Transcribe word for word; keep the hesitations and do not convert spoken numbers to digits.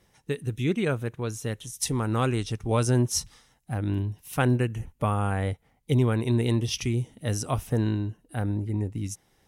the, the beauty of it was that, to my knowledge, it wasn't um, funded by anyone in the industry, as often um, you know these